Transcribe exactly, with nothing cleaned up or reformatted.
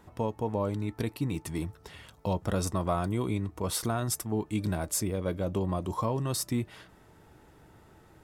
po povojni prekinitvi, o praznovanju in poslanstvu Ignacijevega doma duhovnosti